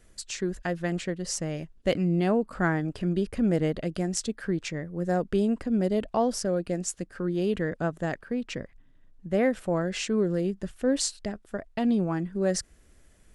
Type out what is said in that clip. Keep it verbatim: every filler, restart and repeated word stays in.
truth, I venture to say that no crime can be committed against a creature without being committed also against the creator of that creature. Therefore, surely, the first step for anyone who has